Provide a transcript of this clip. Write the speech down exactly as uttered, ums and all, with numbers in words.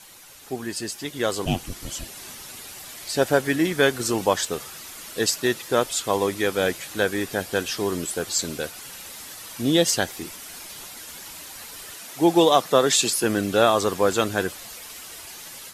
Publisistik yazılım, Səfəvilik və qızılbaşlıq, estetika, psixologiya və kütləvi təhtəl şuur müstəvisində. Niyə səhvi? Google axtarış sistemində Azərbaycan hərf